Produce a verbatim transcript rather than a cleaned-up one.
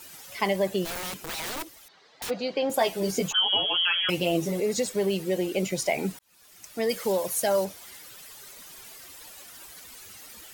kind of like a unique way. I would do things like lucid dreaming games, and it was just really, really interesting. Really cool. So